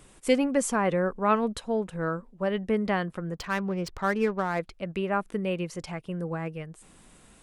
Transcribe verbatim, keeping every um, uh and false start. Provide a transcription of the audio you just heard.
Sitting beside her, Ronald told her what had been done from the time when his party arrived and beat off the natives attacking the wagons.